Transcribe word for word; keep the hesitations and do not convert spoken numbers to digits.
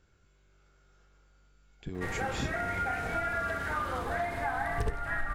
Ты очень сильный.